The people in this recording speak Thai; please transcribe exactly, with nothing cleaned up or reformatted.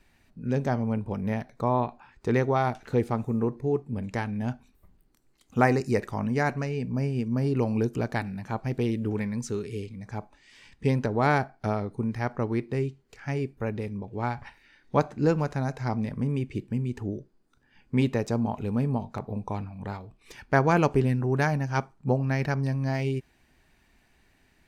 เรื่องการประเมินผลเนี่ยก็จะเรียกว่าเคยฟังคุณรุตพูดเหมือนกันนะรายละเอียดขออนุญาตไม่ไม่ไม่ลงลึกแล้วกันนะครับให้ไปดูในหนังสือเองนะครับเพียงแต่ว่าคุณแทบประวิทย์ได้ให้ประเด็นบอกว่าว่าเรื่องวัฒนธรรมเนี่ยไม่มีผิดไม่มีถูกมีแต่จะเหมาะหรือไม่เหมาะกับองค์กรของเราแปลว่าเราไปเรียนรู้ได้นะครับวงในทำยังไง